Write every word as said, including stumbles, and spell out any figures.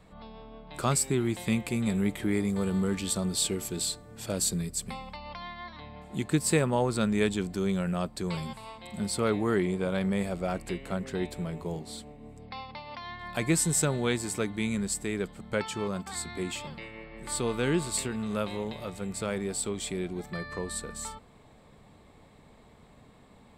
Constantly rethinking and recreating what emerges on the surface fascinates me. You could say I'm always on the edge of doing or not doing, and so I worry that I may have acted contrary to my goals. I guess in some ways it's like being in a state of perpetual anticipation. So there is a certain level of anxiety associated with my process.